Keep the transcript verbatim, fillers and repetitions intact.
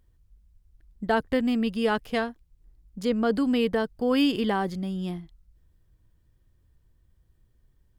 Doctor ने मिगी आखेआ जे मधुमेह दा कोई इलाज नेईं ऐ।